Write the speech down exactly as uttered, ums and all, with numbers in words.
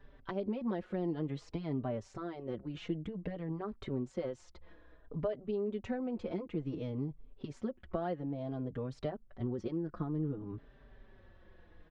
I had made my friend understand by a sign that we should do better not to insist, but being determined to enter the inn, he slipped by the man on the doorstep and was in the common room.